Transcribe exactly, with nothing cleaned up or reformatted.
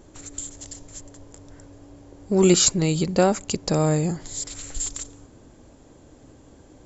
уличная еда в китае